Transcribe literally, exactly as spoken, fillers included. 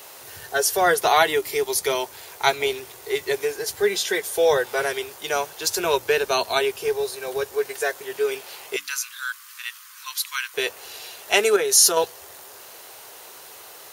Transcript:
As far as the audio cables go, I mean, it, it's pretty straightforward, but I mean, you know, just to know a bit about audio cables, you know, what, what exactly you're doing, it doesn't hurt, and it helps quite a bit. Anyways, so